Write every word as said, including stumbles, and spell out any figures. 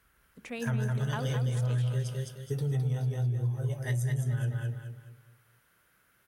The train made it out of the station. بدون نیاز به الگوهای عظیم مرگ